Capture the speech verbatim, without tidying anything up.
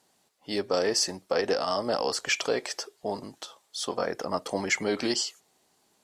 Hierbei sind beide Arme ausgestreckt und, soweit anatomisch möglich,